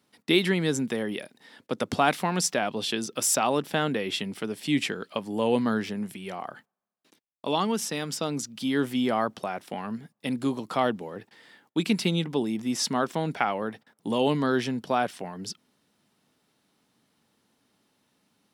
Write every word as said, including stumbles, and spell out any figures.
Daydream isn't there yet, but the platform establishes a solid foundation for the future of low-immersion V R. Along with Samsung's Gear V R platform and Google Cardboard, we continue to believe these smartphone-powered, low-immersion platforms